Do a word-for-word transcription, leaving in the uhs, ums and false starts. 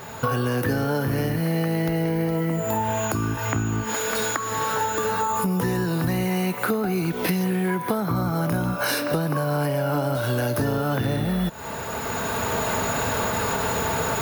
लगा है दिल ने कोई फिर बहाना बनाया, लगा है